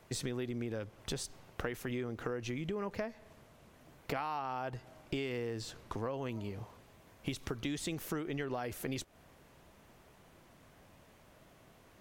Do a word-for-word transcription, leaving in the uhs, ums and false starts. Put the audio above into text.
seems to be leading me to just pray for you, encourage you. You doing okay? God is growing you. He's producing fruit in your life, and he's